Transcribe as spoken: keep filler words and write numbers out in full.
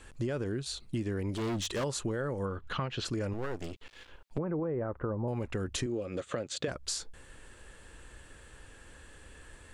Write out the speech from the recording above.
The others, either engaged elsewhere or consciously unworthy, went away after a moment or two on the front steps.